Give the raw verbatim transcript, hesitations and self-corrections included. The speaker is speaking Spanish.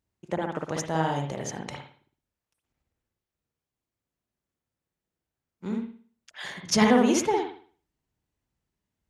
Una propuesta interesante. ¿Mm? ¿Ya lo viste?